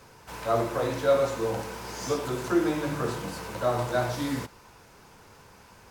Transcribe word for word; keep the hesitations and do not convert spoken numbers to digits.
God, we pray each of us will look to the true meaning of Christmas. God, without you,